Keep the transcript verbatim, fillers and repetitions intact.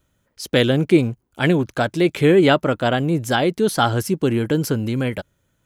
Spelunking, आनी उदकांतले खेळ ह्या प्रकारांनी जायत्यो साहसी पर्यटन संदी मेळटात.